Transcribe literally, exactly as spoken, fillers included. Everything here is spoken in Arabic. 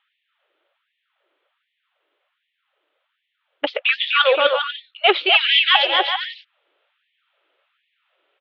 بس نفسي نفسي